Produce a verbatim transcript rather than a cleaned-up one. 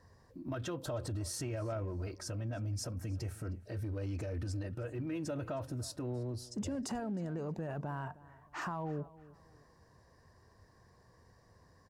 My job title is C O O at Wickes. I mean, that means something different everywhere you go, doesn't it? But it means I look after the stores. So do you want to tell me a little bit about how